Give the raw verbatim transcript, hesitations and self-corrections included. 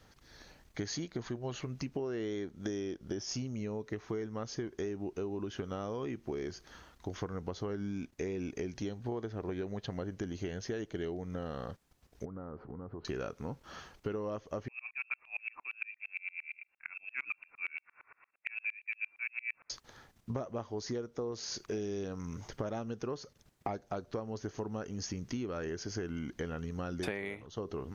que sí, que fuimos un tipo de, de, de simio que fue el más ev- evolucionado y pues conforme pasó el, el, el tiempo desarrolló mucha más inteligencia y creó una una, una sociedad, ¿no? Pero a, a fin ba- bajo ciertos eh, parámetros a- actuamos de forma instintiva, ese es el, el animal dentro de Sí, nosotros,